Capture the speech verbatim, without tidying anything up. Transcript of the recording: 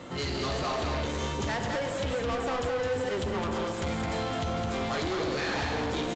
In Los Altos. Best place to be in Los Altos is normal. Are you a